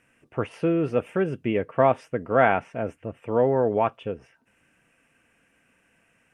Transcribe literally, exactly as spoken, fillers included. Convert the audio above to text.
Pursues a frisbee across the grass as the thrower watches.